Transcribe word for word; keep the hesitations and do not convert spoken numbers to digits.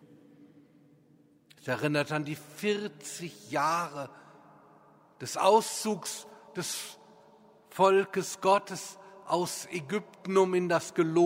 Es erinnert an die vierzig Jahre des Auszugs des Volkes Gottes aus Ägypten, um in das gelobte